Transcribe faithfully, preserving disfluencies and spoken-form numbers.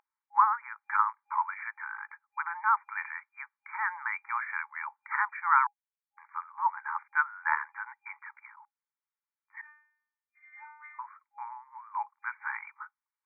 While you can't polish a turd, with enough glitter you can make your showreel capture our for long enough to land an interview. Showreels all look the same.